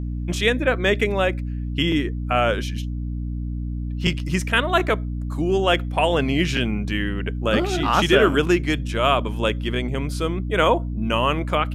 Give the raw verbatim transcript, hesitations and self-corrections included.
And she ended up making like he uh she, he he's kind of like a cool like Polynesian dude. Like oh, she awesome. she did a really good job of like giving him some, you know, non-Caucasian